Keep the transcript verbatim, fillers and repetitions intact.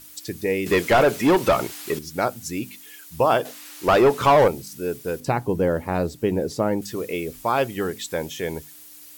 today. They've got a deal done. It is not Zeke, but La'el Collins, the, the tackle there, has been assigned to a five-year extension.